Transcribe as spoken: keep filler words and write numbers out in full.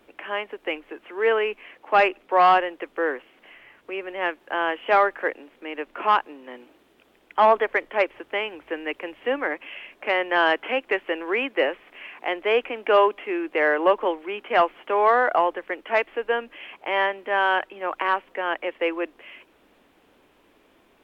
kinds of things. It's really quite broad and diverse. We even have uh, shower curtains made of cotton and all different types of things. And the consumer can uh, take this and read this, and they can go to their local retail store, all different types of them, and uh, you know, ask uh, if they would